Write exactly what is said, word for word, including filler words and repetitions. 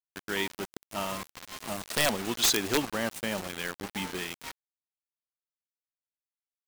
great, but uh, uh, family, we'll just say the Hildebrand family there will be big.